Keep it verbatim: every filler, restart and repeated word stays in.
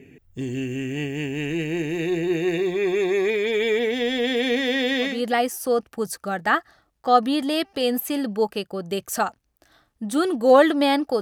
कवीरलाई सोधपुछ गर्दा कवीरले पेन्सिल बोकेको देख्छ, जुन गोल्डम्यानको